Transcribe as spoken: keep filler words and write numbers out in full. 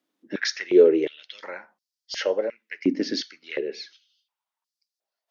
A l'exterior i en la torre s'obren petites espitlleres.